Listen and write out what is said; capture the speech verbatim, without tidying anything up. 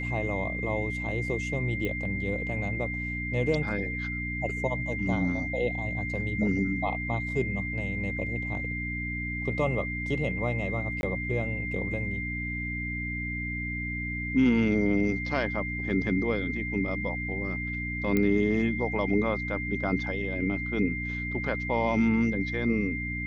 ไทยเราอะเราใช้ Social Media กันเยอะ ดังนั้นแบบในเรื่องใช่ครับ แพลตฟอร์มตอื่าง ๆ ม แล้วก็เอไออาจจะมีแอบืบบทบาทม มากขึ้นเนาะในในประเทศไทย คุณต้นแบบคิดเห็นว่ายังไงบ้างครับ เกี่ยวกับเรื่องเกี่ยวกับเรื่องนี้? อืม ใช่ครับ เห็น เห็นด้วยอย่างที่คุณบาสบอก เพราะว่าตอนนี้โลกเรามันก็กลับมีการใช้เอไอมากขึ้น ทุกแพลตฟอร์ม อย่างเช่น